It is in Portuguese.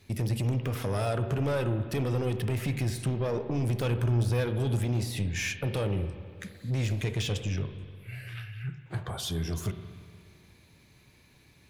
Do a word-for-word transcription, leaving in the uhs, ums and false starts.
E temos aqui muito para falar. O primeiro, o tema da noite, Benfica e Setúbal, um vitória por um zero, gol do Vinícius. António, diz-me o que é que achaste do jogo. Epá, sei, o jogo foi